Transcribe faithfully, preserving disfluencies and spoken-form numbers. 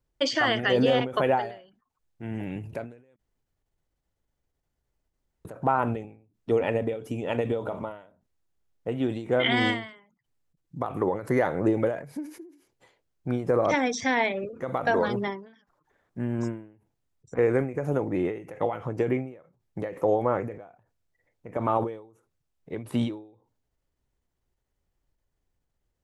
ไม่ใช่จำค่ะเนื้อแยกเรื่องไม่ค่อยได้ละออกไปเลยอืมจำเนื้อเรื่องจากบ้านหนึ่งโยนแอนนาเบลทิ้งแอนนาเบลกลับมาแล้วอยู่ดีก็อ่มีาบัตรหลวงสักอย่างลืมไปแล้วมีตลอดใช่ใช่ก็บัตรหลวงประมาณนั้นอืมเออเรื่องนี้ก็สนุกดีไอ้จักรวาลคอนเจอริงเนี่ยใหญ่โตมากอย่างกับอย่างกับมาเวล เอ็ม ซี ยู